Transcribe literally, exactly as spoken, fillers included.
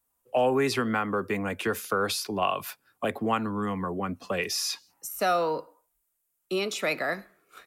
always remember being like your first love, like one room or one place? So Ian Schrager,